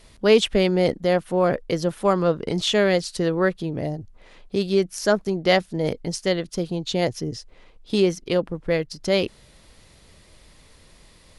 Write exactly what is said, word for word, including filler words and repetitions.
Wage payment, therefore, is a form of insurance to the working man. He gets something definite instead of taking chances he is ill prepared to take.